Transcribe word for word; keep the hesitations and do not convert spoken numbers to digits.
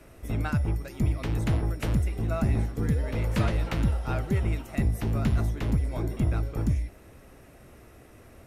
The amount of people that you meet on this conference in particular is really, really exciting, uh, really intense, but that's really what you want. You need that push.